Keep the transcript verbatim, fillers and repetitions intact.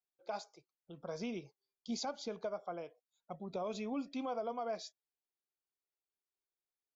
Càstig, el presidi, qui sap si el cadafalet, apoteosi última de l'home bèstia.